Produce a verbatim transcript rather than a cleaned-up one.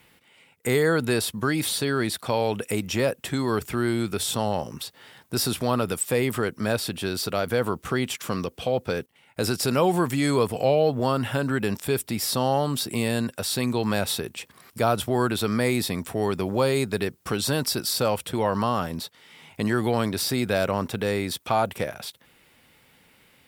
air this brief series called A Jet Tour Through the Psalms. This is one of the favorite messages that I've ever preached from the pulpit, as it's an overview of all one hundred fifty Psalms in a single message. God's Word is amazing for the way that it presents itself to our minds, and you're going to see that on today's podcast.